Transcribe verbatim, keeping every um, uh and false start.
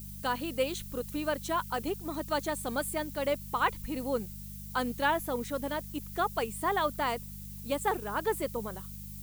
काही देश पृथ्वीवरच्या अधिक महत्त्वाच्या समस्यांकडे पाठ फिरवून अंतराळ संशोधनात इतका पैसा लावतायत याचा रागच येतो मला.